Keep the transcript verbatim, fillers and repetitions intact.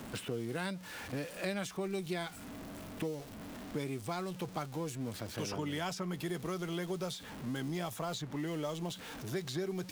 στο Ιράν. Ένα σχόλιο για το περιβάλλον το παγκόσμιο θα θέλαμε. Το σχολιάσαμε, κύριε Πρόεδρε, λέγοντας με μία φράση που λέει ο λαός μας, δεν ξέρουμε